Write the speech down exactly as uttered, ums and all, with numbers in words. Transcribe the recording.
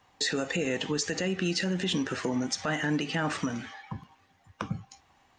Who appeared was the debut television performance by Andy Kaufman.